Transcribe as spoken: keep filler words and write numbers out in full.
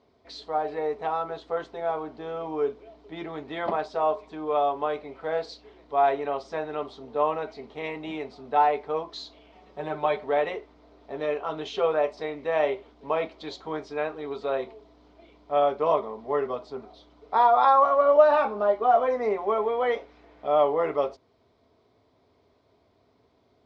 Isaiah Thomas. First thing I would do would be to endear myself to uh, Mike and Chris by, you know, sending them some donuts and candy and some Diet Cokes. And then Mike read it. And then on the show that same day, Mike just coincidentally was like, uh, dog, I'm worried about Simmons. Oh, oh, what, what happened, Mike? What, what do you mean? What, what, what? Uh, worried about